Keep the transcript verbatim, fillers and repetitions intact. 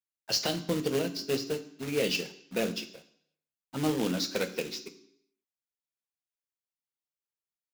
Estan controlats des de Lieja, Bèlgica, amb algunes característiques.